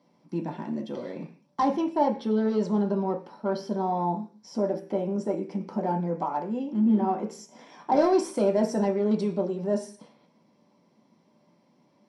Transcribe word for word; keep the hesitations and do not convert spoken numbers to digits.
be behind the jewelry? I think that jewelry is one of the more personal sort of things that you can put on your body. Mm-hmm. You know, it's, I always say this, and I really do believe this.